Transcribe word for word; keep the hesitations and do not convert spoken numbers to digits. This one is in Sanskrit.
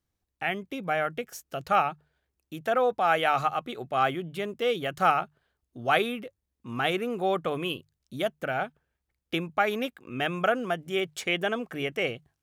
आण्टिबयोटिक्स् तथा इतरोपायाः अपि उपायुज्यन्ते यथा वैड् मैरिङ्गोटोमि, यत्र टिम्पैनिक् मेम्ब्रन्मध्ये छेदनं क्रियते।